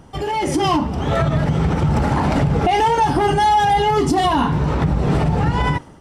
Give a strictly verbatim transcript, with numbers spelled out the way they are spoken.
Congreso, en una jornada de lucha.